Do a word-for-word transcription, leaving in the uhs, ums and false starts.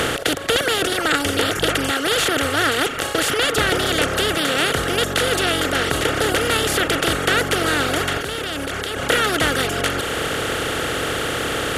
Kitty मेरी माऊ ने एक नवी शुरुआत उसने जानी लगती दी है निक्की जही बात तू नहीं सुटती ता तू आओ मेरे निक्के भराऊ दा घर।